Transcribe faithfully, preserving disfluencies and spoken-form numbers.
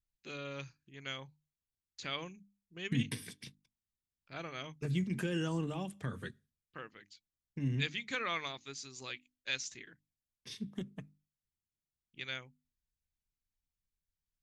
the, you know, tone, maybe? I don't know. If you can cut it on and off, perfect. Perfect. Mm-hmm. If you can cut it on and off, this is like S tier. You know?